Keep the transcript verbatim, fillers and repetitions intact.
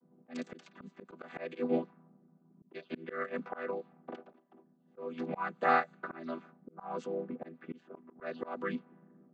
And if it's too thick of a head, it will hinder and bridle. So you want that kind of nozzle, the end piece of the red rubbery,